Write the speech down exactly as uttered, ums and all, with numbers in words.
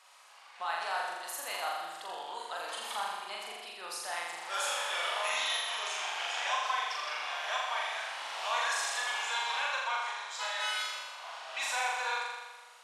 Mali yardımcısı Vedat Müftüoğlu aracın sahibine tepki gösterdi. Özür diliyorum. Neyi yapıyorsunuz? Yapmayın çocuğum ya. Yapmayın ya. Daire sistemin üzerinde nerede park edip sen yapıyorsun? Bir saattir